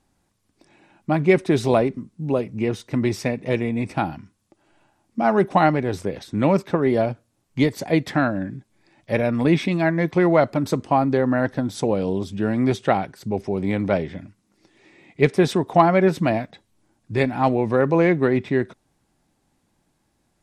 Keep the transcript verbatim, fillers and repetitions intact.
My gift is late. Late gifts can be sent at any time. My requirement is this. North Korea gets a turn at unleashing our nuclear weapons upon their American soils during the strikes before the invasion. If this requirement is met, then I will verbally agree to your